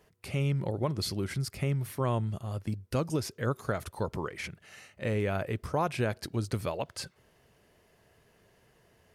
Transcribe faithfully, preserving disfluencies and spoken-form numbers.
came, or one of the solutions came from uh, the Douglas Aircraft Corporation. A, uh, a project was developed